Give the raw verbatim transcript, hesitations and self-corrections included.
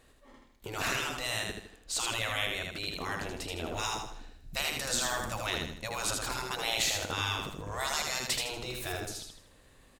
You know, how did Saudi Arabia beat Argentina? Well, they deserved the win. It was a combination of really good team defense